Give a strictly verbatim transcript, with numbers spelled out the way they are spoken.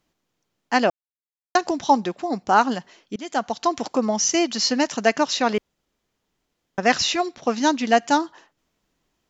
Alors, pour bien comprendre de quoi on parle, il est important pour commencer de se mettre d'accord sur les. La version provient du latin